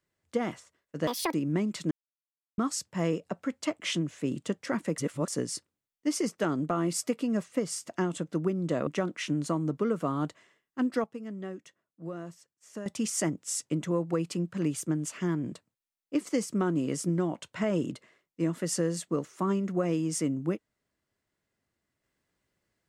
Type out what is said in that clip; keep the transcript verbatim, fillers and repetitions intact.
death for their steady maintenance must pay a protection fee to traffic enforcers. This is done by sticking a fist out of the window of junctions on the boulevard and dropping a note worth thirty cents into a waiting policeman's hand. If this money is not paid, the officers will find ways in which